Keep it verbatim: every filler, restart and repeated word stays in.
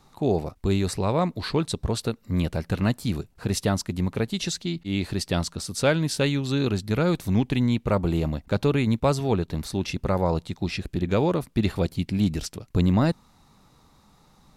Кова. По ее словам, у Шольца просто нет альтернативы. Христианско-демократический и христианско-социальный союзы раздирают внутренние проблемы, которые не позволят им в случае провала текущих переговоров перехватить лидерство. Понимает